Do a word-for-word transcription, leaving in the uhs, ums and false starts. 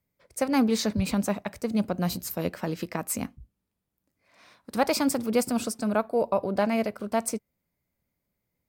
Chcę w najbliższych miesiącach aktywnie podnosić swoje kwalifikacje. W dwa tysiące dwudziestym szóstym roku o udanej rekrutacji